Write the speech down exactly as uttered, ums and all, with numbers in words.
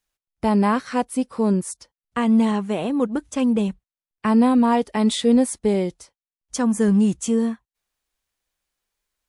Danach hat sie Kunst. Anna vẽ một bức tranh đẹp. Anna malt ein schönes Bild. Trong giờ nghỉ trưa.